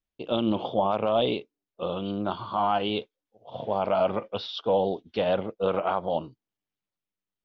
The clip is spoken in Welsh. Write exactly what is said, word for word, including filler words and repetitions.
yn chwarae yng nghae chwarae'r ysgol ger yr afon.